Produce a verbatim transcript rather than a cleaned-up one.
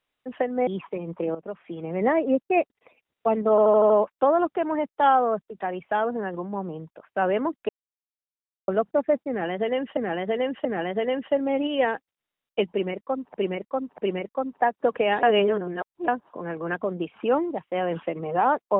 enfermería, entre otros fines, ¿verdad? Y es que cuando todos los que hemos estado hospitalizados en algún momento, sabemos que los profesionales de la enfermería, de la enfermería, de la enfermería, el primer con, primer con, primer contacto que haga de ellos con alguna condición, ya sea de enfermedad o